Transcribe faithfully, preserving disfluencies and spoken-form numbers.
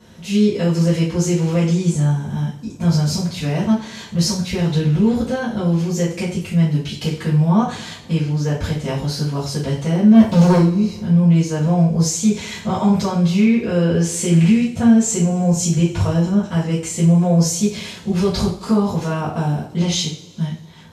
Puis euh, vous avez posé vos valises euh, dans un sanctuaire, le sanctuaire de Lourdes, où vous êtes catéchumène depuis quelques mois et vous vous apprêtez à recevoir ce baptême. Oui, nous les avons aussi entendus, euh, ces luttes, ces moments aussi d'épreuve, avec ces moments aussi où votre corps va euh, lâcher. Ouais.